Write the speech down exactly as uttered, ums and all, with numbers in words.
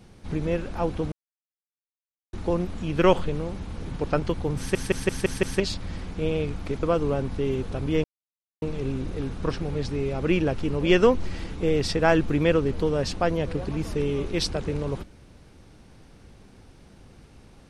primer automóvil con hidrógeno, por tanto con C C C eh, que va durante también el, el próximo mes de abril aquí en Oviedo. Eh, será el primero de toda España que utilice esta tecnología.